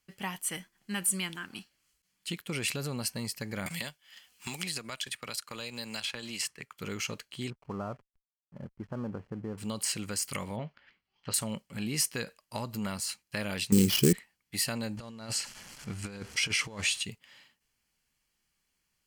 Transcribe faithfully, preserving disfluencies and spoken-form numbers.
pracy nad zmianami. Ci, którzy śledzą nas na Instagramie, mogli zobaczyć po raz kolejny nasze listy, które już od kilku lat piszemy do siebie w noc sylwestrową. To są listy od nas teraźniejszych, pisane do nas w przyszłości.